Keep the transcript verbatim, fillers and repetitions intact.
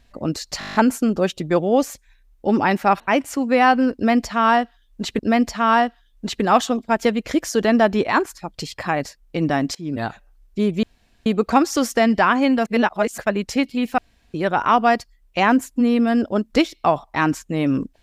und tanzen durch die Büros, um einfach frei zu werden mental. Und ich bin mental und ich bin auch schon gefragt, ja, wie kriegst du denn da die Ernsthaftigkeit in dein Team? Ja. Wie, wie, wie bekommst du es denn dahin, dass wir Qualität liefern, die ihre Arbeit ernst nehmen und dich auch ernst nehmen?